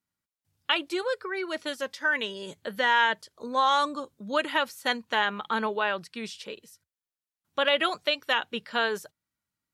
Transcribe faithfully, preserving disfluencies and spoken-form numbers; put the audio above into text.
I do agree with his attorney that Long would have sent them on a wild goose chase. But I don't think that because